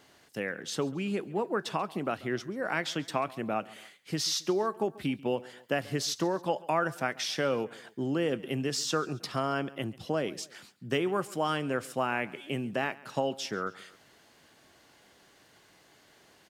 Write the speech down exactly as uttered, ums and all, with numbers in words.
there. So we, what we're talking about here is we are actually talking about historical people that historical artifacts show lived in this certain time and place. They were flying their flag in that culture.